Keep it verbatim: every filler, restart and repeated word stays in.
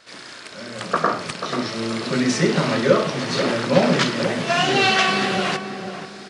que je connaissais par ailleurs, professionnellement.